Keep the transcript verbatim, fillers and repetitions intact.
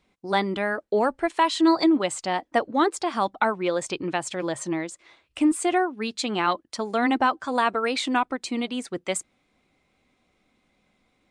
lender, or professional in Wista that wants to help our real estate investor listeners, consider reaching out to learn about collaboration opportunities with this